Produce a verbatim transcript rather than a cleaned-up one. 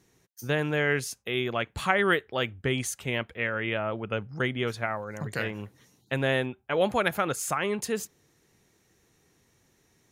Then there's a like pirate like base camp area with a radio tower and everything. Okay. And then at one point I found a scientist